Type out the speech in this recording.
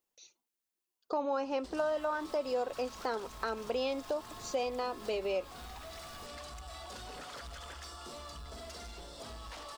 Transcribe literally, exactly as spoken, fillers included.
Como ejemplo de lo anterior estamos hambriento, cena, beber.